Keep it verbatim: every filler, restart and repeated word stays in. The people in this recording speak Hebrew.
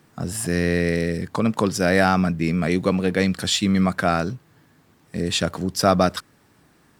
אז קודם כל זה היה מדהים, היו גם רגעים קשים עם הקהל, שהקבוצה בהתחלה,